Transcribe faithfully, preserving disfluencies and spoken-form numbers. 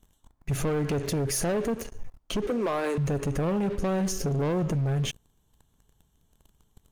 Before you get too excited, keep in mind that it only applies to low dimension.